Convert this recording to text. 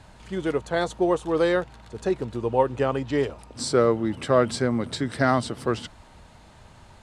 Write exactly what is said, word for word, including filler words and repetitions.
Fugitive task force were there to take him to the Martin County Jail. So we charged him with two counts of first